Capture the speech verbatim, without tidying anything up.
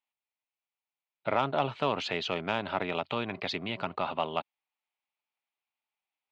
Rand al'Thor seisoi mäenharjalla toinen käsi miekan kahvalla.